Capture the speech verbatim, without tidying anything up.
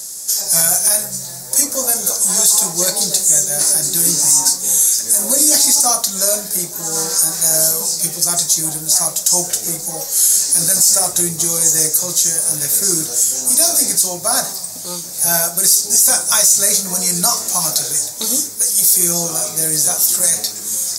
Uh, and people then got used to working together and doing things. And when you actually start to learn people and uh, people's attitude and start to talk to people and then start to enjoy their culture and their food, you don't think it's all bad. Uh, but it's, it's that isolation when you're not part of it, mm-hmm. that you feel that there is that threat.